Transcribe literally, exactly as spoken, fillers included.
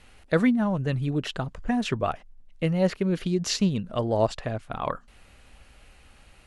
Every now and then he would stop a passerby and ask him if he had seen a lost half hour.